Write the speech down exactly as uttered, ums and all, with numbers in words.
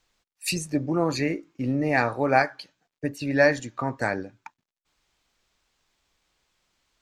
Fils de boulanger, il naît à Raulac, petit village du Cantal.